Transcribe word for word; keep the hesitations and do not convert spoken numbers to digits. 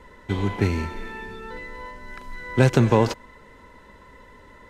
It would be. Let them both